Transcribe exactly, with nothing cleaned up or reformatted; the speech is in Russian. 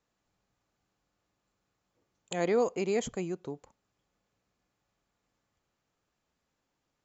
орел и решка ютуб